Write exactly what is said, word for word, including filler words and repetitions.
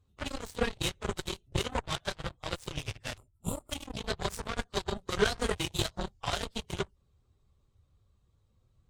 குடியரசுடன் ஏற்படுவதில் பெரும் மாற்றங்களும் அவர் சொல்லியிருக்கார். மூக்கையின் இந்த மோசமான கோபம் பொருளாதார ரீதியாகவும் ஆரோக்கியத்திலும்